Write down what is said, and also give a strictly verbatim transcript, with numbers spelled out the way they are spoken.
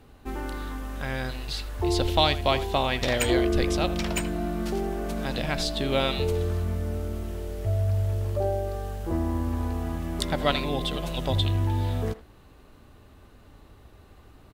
And it's a five by five area it takes up, and it has to um, have running water along the bottom.